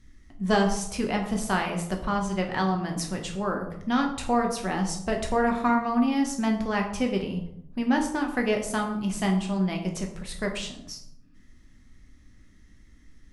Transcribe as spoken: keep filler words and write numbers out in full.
Thus, to emphasize the positive elements which work, not towards rest, but toward a harmonious mental activity, we must not forget some essential negative prescriptions.